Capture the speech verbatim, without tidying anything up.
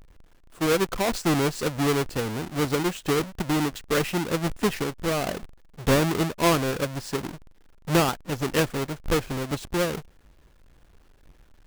for the costliness of the entertainment was understood to be an expression of official pride, done in honor of the city, not as an effort of personal display.